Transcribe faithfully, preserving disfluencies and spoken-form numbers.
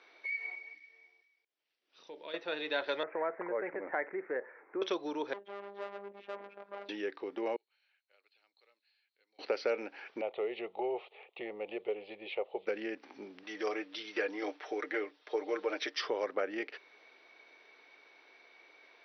خب آقای طاهری در خدمت شما هستیم. مثل اینکه تکلیف دو تا گروه یک و دو البته همکارم مختصر نتایج گفت. تیم ملی برزیل دیشب خب در یه دیدار دیدنی و پرگل پرگل با نتیجه چهار بر یک